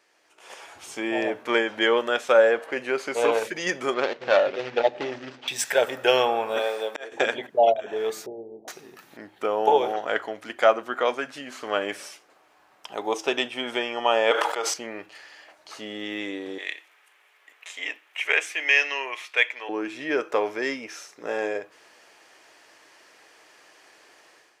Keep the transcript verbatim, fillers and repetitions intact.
Ser é. plebeu nessa época devia ser é. sofrido, né, cara? Lembrar que existe escravidão, né? É complicado, eu sou... Então, Pô, é complicado por causa disso, mas eu gostaria de viver em uma época, assim, que... que tivesse menos tecnologia, talvez, né?